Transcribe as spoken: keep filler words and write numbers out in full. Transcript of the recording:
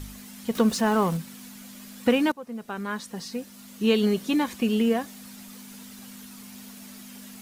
και των ψαρών. Πριν από την Επανάσταση, η ελληνική ναυτιλία